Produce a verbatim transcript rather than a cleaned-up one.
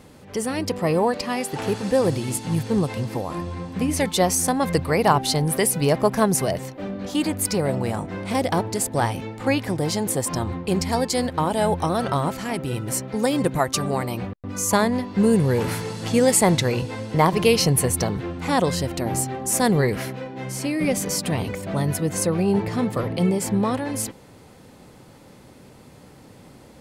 designed to prioritize the capabilities you've been looking for. These are just some of the great options this vehicle comes with: heated steering wheel, head-up display, pre-collision system, intelligent auto on-off high beams, lane departure warning, sun, moon roof, keyless entry, navigation system, paddle shifters, sunroof. Serious strength blends with serene comfort in this modern